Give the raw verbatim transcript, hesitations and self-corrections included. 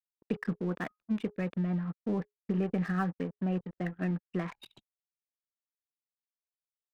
despicable that gingerbread men are forced to live in houses made of their own flesh.